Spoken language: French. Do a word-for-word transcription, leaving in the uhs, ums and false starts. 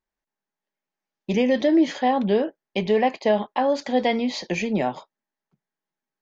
Il est le demi-frère de et de l'acteur Aos Greidanus junior.